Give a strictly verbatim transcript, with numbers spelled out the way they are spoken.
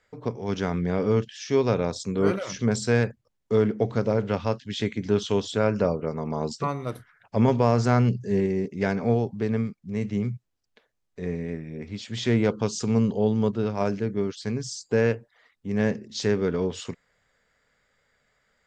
Yok hocam ya, örtüşüyorlar aslında. Öyle mi? Örtüşmese öyle o kadar rahat bir şekilde sosyal davranamazdım. Anladım. Ama bazen e, yani o benim ne diyeyim, e, hiçbir şey yapasımın olmadığı halde görseniz de yine şey böyle o